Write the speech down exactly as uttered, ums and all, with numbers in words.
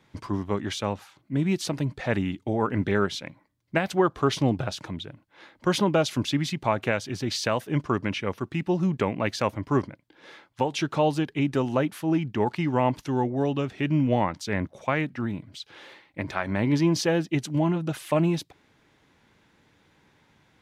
improve about yourself. Maybe it's something petty or embarrassing. That's where Personal Best comes in. Personal Best from C B C Podcast is a self-improvement show for people who don't like self-improvement. Vulture calls it a delightfully dorky romp through a world of hidden wants and quiet dreams. And Time Magazine says it's one of the funniest